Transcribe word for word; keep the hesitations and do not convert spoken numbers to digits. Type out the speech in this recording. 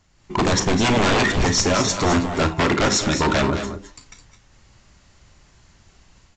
kuidas nad ilma lehtesse astumata orgasme kogevad.